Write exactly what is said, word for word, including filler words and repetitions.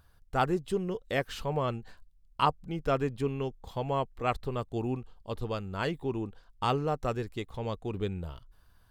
তাদের জন্য এক সমান, আপনি তাদের জন্য ক্ষমা প্রার্থনা করুন অথবা নাই করুন, আল্লাহ তাদেরকে ক্ষমা করবেন না।